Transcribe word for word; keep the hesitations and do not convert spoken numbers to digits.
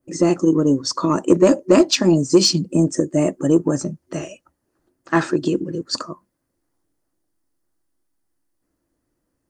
exactly what it was called. It, that, that transitioned into that, but it wasn't that. I forget what it was called.